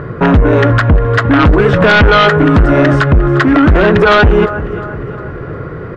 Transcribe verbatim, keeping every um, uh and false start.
Now which cannot be this? Enjoy it.